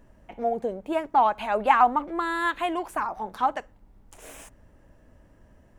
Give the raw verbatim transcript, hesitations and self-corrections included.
แปดโมงถึงเที่ยงต่อแถวยาวมากๆให้ลูกสาวของเขาแต่